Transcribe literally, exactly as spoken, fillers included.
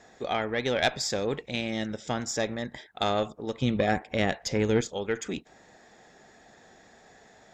our regular episode and the fun segment of looking back at Taylor's older tweet.